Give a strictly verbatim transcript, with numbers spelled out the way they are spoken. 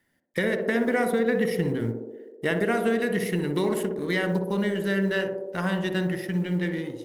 Evet, ben biraz öyle düşündüm. Yani biraz öyle düşündüm. Doğrusu yani bu konu üzerinde daha önceden düşündüğümde bir